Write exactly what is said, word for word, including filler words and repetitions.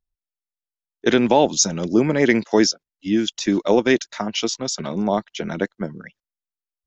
It involves an illuminating poison, used to elevate consciousness and unlock genetic memory.